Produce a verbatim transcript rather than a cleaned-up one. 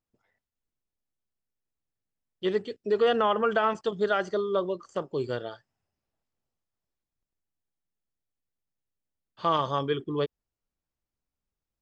ये देखिए देखो यार, नॉर्मल डांस तो फिर आजकल लगभग सब कोई कर रहा है। हाँ हाँ बिल्कुल वही।